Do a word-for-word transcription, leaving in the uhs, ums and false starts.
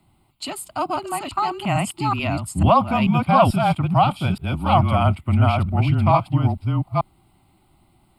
Just open my podcast studio. Welcome to Passage to Profit, the Road to Entrepreneurship, where we talk with